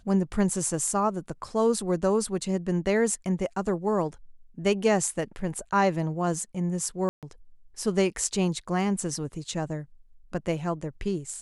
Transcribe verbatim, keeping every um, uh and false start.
When the princesses saw that the clothes were those which had been theirs in the other world, they guessed that Prince Ivan was in this world. So they exchanged glances with each other, but they held their peace.